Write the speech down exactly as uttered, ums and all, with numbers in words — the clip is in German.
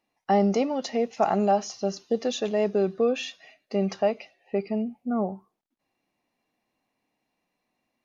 Ein Demo-Tape veranlasste das britische Label Bush, den Track "Ficken No.